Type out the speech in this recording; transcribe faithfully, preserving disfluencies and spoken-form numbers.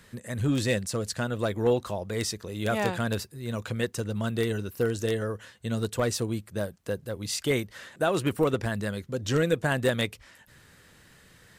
and who's in. So it's kind of like roll call, basically. You have yeah. to kind of, you know, commit to the Monday or the Thursday or, you know, the twice a week that, that, that we skate. That was before the pandemic. But during the pandemic,